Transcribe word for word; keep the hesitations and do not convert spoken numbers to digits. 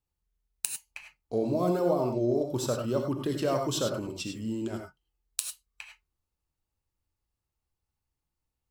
Omwana wange owookusatu yakutte kyakusatu mu kibiina.